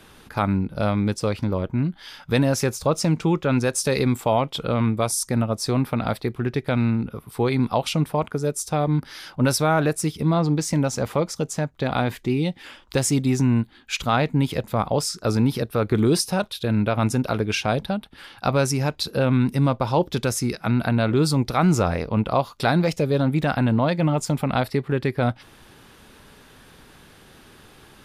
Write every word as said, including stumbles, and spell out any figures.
kann äh, mit solchen Leuten. Wenn er es jetzt trotzdem tut, dann setzt er eben fort, ähm, was Generationen von AfD-Politikern vor ihm auch schon fortgesetzt haben. Und das war letztlich immer so ein bisschen das Erfolgsrezept der AfD, dass sie diesen Streit nicht etwa aus, also nicht etwa gelöst hat, denn daran sind alle gescheitert, aber sie hat ähm, immer behauptet, dass sie an einer Lösung dran sei. Und auch Kleinwächter wäre dann wieder eine neue Generation von AfD-Politiker,